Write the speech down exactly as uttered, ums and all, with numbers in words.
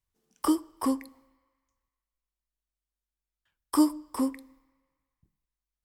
Coucou. Coucou.